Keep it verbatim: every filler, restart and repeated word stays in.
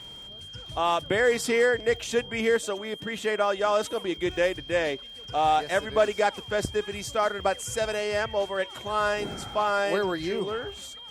Uh, Barry's here. Nick should be here, so we appreciate all y'all. It's going to be a good day today. Uh, yes, everybody got the festivities started about seven a.m. over at Klein's Fine Where were you? Jewelers.